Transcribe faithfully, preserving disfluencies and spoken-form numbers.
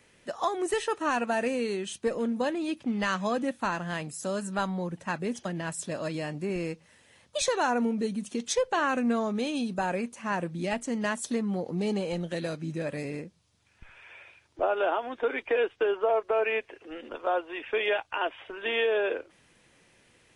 آموزش و پرورش به عنوان یک نهاد فرهنگساز و مرتبط با نسل آینده میشه برامون بگید که چه برنامه‌ای برای تربیت نسل مؤمن انقلابی داره؟ بله، همونطوری که استحضار دارید، وظیفه اصلی